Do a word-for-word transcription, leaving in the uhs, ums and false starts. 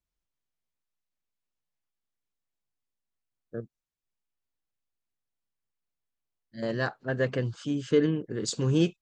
آه لا، ده كان في فيلم اسمه هيت.